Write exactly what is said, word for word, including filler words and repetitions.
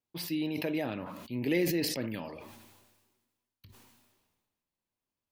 In italiano, inglese e spagnolo.